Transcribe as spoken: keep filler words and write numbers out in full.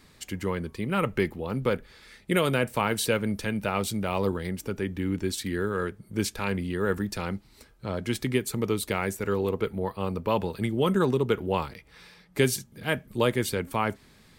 to join the team. Not a big one, but, you know, in that five, seven, ten thousand dollar range that they do this year or this time of year every time, uh, just to get some of those guys that are a little bit more on the bubble. And you wonder a little bit why. Because, at, like I said, five